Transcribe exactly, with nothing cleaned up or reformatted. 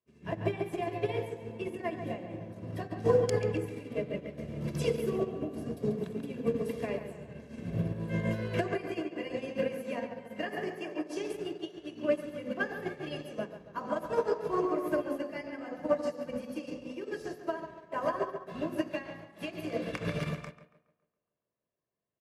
Опять и опять из рояля, как будто из клеток, птицу музыку в мир выпускать. Добрый день, дорогие друзья! Здравствуйте, участники и гости двадцать третьего областного конкурса музыкального творчества детей и юношества «Талант, музыка, дети».